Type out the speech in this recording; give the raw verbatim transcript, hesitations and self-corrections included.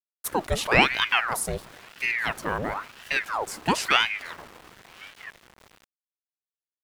gut geschlagen, was ich getan habe. Geschlagen.